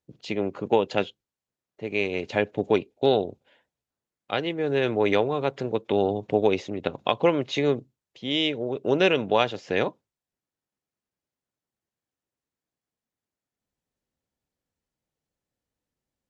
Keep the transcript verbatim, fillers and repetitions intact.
지금 그거 자주 되게 잘 보고 있고, 아니면은 뭐 영화 같은 것도 보고 있습니다. 아, 그럼 지금 비, 오, 오늘은 뭐 하셨어요?